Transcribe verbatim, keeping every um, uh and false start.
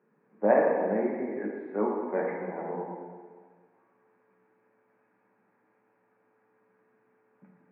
That lady is so fashionable.